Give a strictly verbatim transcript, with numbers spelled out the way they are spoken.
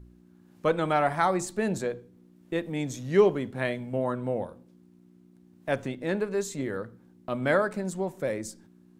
But no matter how he spends it, it means you'll be paying more and more. At the end of this year, Americans will face